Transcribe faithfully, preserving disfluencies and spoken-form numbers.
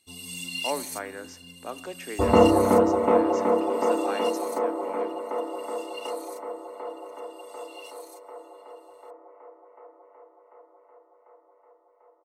All refiners, bunker traders, and other suppliers have closed the lines on their volume.